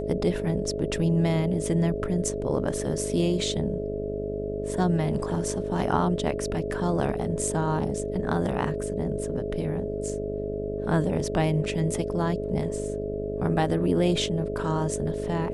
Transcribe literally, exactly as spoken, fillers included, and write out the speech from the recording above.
The difference between men is in their principle of association. Some men classify objects by color and size and other accidents of appearance, others by intrinsic likeness, or by the relation of cause and effect.